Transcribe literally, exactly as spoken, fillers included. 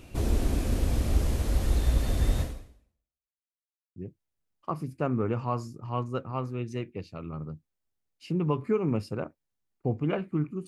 Hafiften böyle haz, haz, haz ve zevk yaşarlardı. Şimdi bakıyorum mesela popüler kültür